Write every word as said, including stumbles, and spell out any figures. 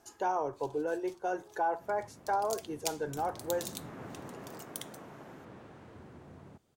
This tower, popularly called Carfax Tower, is on the northwest